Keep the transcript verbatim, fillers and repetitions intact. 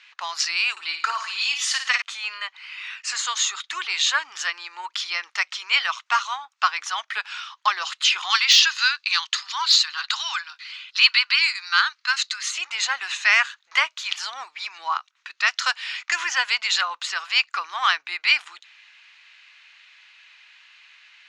chimpanzés ou les gorilles se taquinent. Ce sont surtout les jeunes animaux qui aiment taquiner leurs parents, par exemple en leur tirant les cheveux et en trouvant cela drôle. Les bébés humains peuvent aussi déjà le faire dès qu'ils ont huit mois. Peut-être que vous avez déjà observé comment un bébé vous